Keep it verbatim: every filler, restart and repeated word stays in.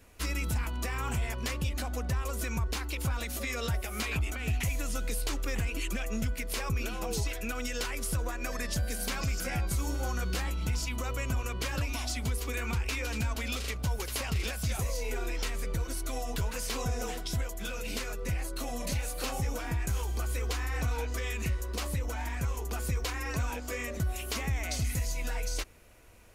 Titty top down, half naked, couple dollars in my pocket, finally feel like I made it. Haters looking stupid, ain't nothing you can tell me. I'm shitting on your life, so I know that you can smell me. Tattoo on her back, and she rubbing on her belly. She whispered in my ear, now we looking for a telly. Let's go. She said she only dance and go to school, go to school. Trip, look here, that's cool, that's cool. Bust it wide open, bust it wide open, bust it wide open, bust it wide open. Yeah, she said she likes.